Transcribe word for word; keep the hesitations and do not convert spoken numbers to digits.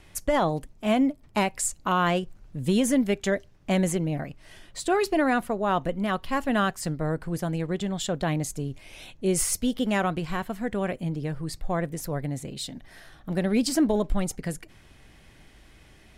spelled N X I, V as in Victor, M as in Mary. Story's been around for a while, but now Catherine Oxenberg, who was on the original show Dynasty, is speaking out on behalf of her daughter India, who's part of this organization. I'm going to read you some bullet points because